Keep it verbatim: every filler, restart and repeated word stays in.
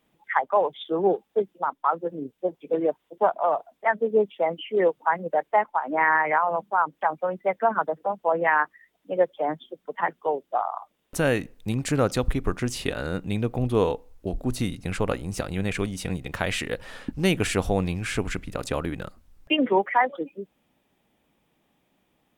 采购食物，最起码保证你这几个月不会饿，让这些钱去还你的贷款呀，然后的话享受一些更好的生活呀，那个钱是不太够的。在您知道 JobKeeper 之前，您的工作我估计已经受到影响，因为那时候疫情已经开始，那个时候您是不是比较焦虑呢？病毒开始之